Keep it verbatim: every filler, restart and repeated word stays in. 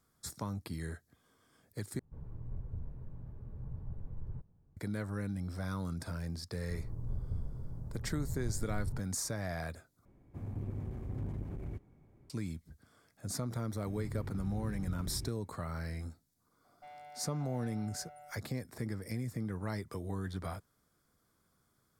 It's funkier. It feels like a never-ending Valentine's Day. The truth is that I've been sad. Sleep. And sometimes I wake up in the morning and I'm still crying. Some mornings I can't think of anything to write but words about